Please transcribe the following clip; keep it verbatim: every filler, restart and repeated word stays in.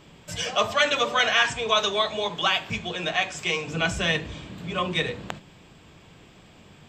A friend of a friend asked me why there weren't more black people in the X Games, and I said, you don't get it.